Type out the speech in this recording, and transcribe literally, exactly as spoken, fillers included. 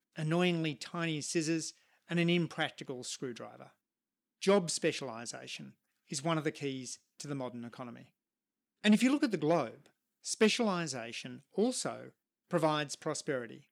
annoyingly tiny scissors, and an impractical screwdriver. Job specialisation is one of the keys to the modern economy. And if you look at the globe, specialisation also provides prosperity.